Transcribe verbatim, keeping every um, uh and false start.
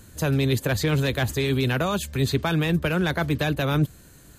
administracions de Castelló i Vinaròs, principalment, però en la capital també